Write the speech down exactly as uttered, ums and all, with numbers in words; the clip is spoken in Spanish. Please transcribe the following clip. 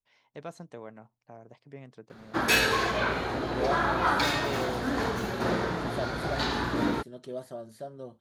Es bastante bueno, la verdad es que es bien entretenido. Te va haciendo, o sea, no solamente historia, sino que vas avanzando